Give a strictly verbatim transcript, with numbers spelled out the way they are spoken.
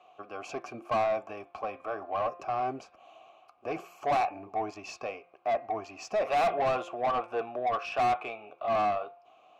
They're six and five. They've played very well at times. They flattened Boise State at Boise State. That was one of the more shocking uh,